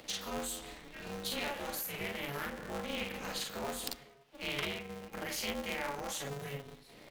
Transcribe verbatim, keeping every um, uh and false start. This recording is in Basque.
askoz gutxiago zirenean horiek askoz ere presenteago zeuden.